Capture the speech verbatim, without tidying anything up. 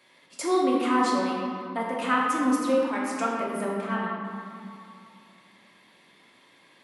He told me casually that the captain was three parts drunk in his own cabin.